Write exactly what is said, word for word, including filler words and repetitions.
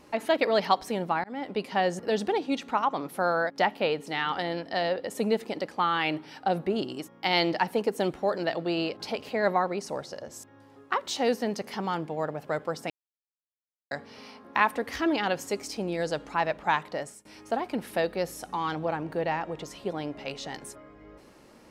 I feel like it really helps the environment because there's been a huge problem for decades now and a significant decline of bees. And I think it's important that we take care of our resources. I've chosen to come on board with Roper Saint after coming out of sixteen years of private practice so that I can focus on what I'm good at, which is healing patients.